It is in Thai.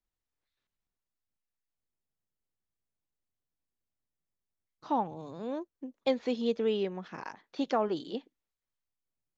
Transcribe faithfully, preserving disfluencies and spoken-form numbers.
ของ เอ็น ซี ที Dream ค่ะที่เกาหลี